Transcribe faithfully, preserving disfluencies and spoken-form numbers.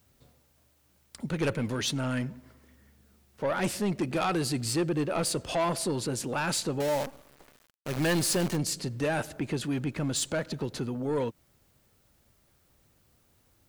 We'll pick it up in verse nine. For I think that God has exhibited us apostles as last of all, like men sentenced to death, because we have become a spectacle to the world.